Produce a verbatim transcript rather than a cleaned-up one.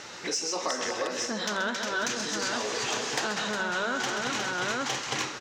This is a hard drive. Uh-huh, uh-huh, uh-huh, uh-huh, uh-huh.